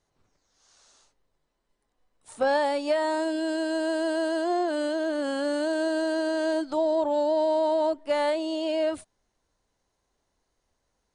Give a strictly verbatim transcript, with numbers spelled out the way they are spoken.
فينظروا كيف